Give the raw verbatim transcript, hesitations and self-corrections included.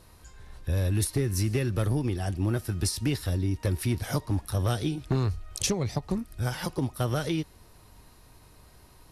الأستاذ زيدان البرهومي العد منفذ بالسبيخة لتنفيذ حكم قضائي. مم. شو الحكم؟ حكم قضائي